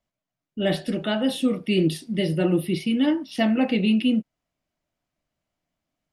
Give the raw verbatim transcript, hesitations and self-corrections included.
Les trucades sortints des de l'oficina sembla que vinguin.